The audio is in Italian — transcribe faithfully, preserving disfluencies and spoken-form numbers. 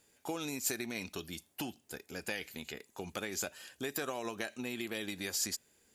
con l'inserimento di tutte le tecniche, compresa l'eterologa, nei livelli di assistenza.